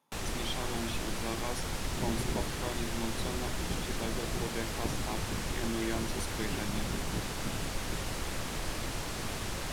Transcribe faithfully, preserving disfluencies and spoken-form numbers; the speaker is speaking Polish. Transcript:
Zbliżają się zaraz, on spotkali zmącone uczciwego człowieka, stawionujący spojrzenie.